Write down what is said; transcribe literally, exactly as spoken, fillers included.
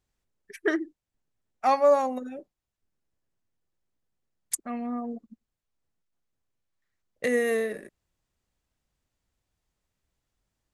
Aman Allah'ım. Aman Allah'ım. Ee,